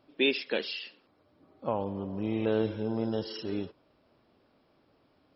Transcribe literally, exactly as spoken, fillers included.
पेशकश।